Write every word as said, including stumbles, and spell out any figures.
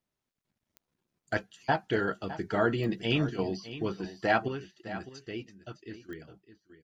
A chapter of the Guardian Angels was established in the State of Israel.